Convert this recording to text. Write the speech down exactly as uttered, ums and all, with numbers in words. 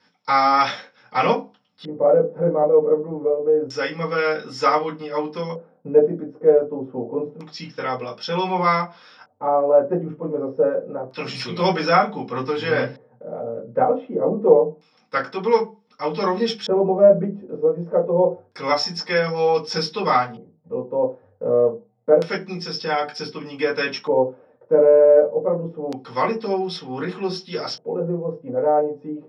A ano, tím pádem tady máme opravdu velmi zajímavé závodní auto, netypické tou svou konstrukcí, která byla přelomová. Ale teď už pojďme zase na trošičku toho bizárku, protože další auto, tak to bylo auto rovněž přelomové, byť z hlediska toho klasického cestování. Byl to uh, perfektní cesták, cestovní GTčko, které opravdu svou kvalitou, svou rychlostí a spolehlivostí na dálnicích